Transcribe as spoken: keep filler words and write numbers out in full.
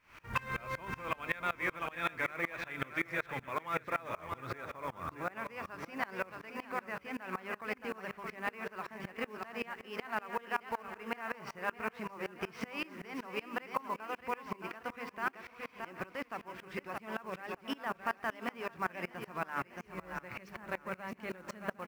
Las once de la mañana, diez de la mañana en Canarias, hay noticias con Paloma Estrada. Buenos días, Paloma. Buenos días, Alsina. Los técnicos de Hacienda, el mayor colectivo de funcionarios de la agencia tributaria, irán a la huelga por primera vez. Será el próximo veintiséis de noviembre, convocados por el sindicato Gesta en protesta por su situación laboral y la falta de medios. Margarita Zavala. Los de Gesta recuerdan que el ochenta por